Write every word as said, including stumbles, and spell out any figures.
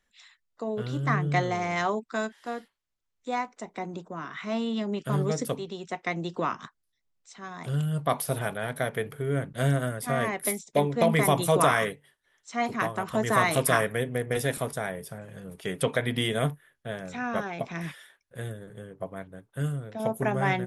goal ที่ต่างกันแล้อาวก็ก็แยกจากกันดีกว่าให้ยังมีความรู้สึกเออก็จบดีๆจากกันดีกว่าใช่เออปรับสถานะกลายเป็นเพื่อนอ่าอ่าใช่ใช่เป็นเป็นเพื่อนต้องต้องมีความเข้าใจกันดีกว่าใช่ค่ะถูกต้องครับต้องมีต้องเข้าใจความเข้าใจค่ะไม่ไม่ไม่ใช่เข้าใจใช่เออโอเคจบกันดีๆเนาะอ่าใช่แบบค่ะเออเออประมาณนั้นเออก็ขอบคุณประมาณมากนะ